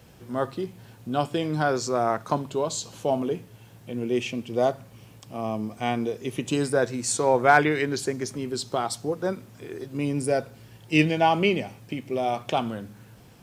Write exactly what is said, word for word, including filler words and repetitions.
murky. Nothing has uh, come to us formally in relation to that. Um, and if it is that he saw value in the Cengiz Neves passport, then it means that even in Armenia, people are clamoring